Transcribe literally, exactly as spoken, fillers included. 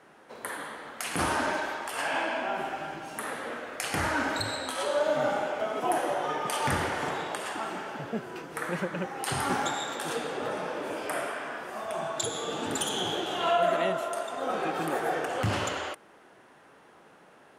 An inch.